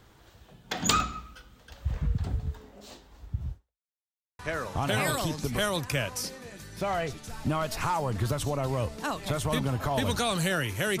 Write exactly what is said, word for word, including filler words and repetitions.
Harold. On Harold. Harold. Keep the Harold Katz. Sorry. No, it's Howard, because that's what I wrote. Oh, okay. So that's what people, I'm going to call it. People call him Harry. Harry